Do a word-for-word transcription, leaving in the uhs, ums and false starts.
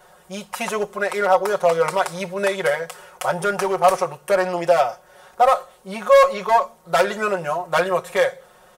이 티 제곱분의 일 하고요. 더하기 얼마? 이분의 일에 완전 제곱이 바로 저 루트 아래 있는 놈이다. 따라 이거 이거 날리면은요. 날리면 어떻게?